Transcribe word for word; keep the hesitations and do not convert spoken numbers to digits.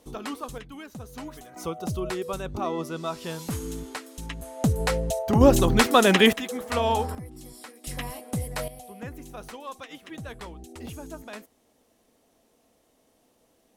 Da Loser, wenn du es versuchst, solltest du lieber eine Pause machen. Du hast noch nicht mal einen richtigen Flow. Du nennst dich zwar so, aber ich bin der Goat. Ich weiß, das meinst.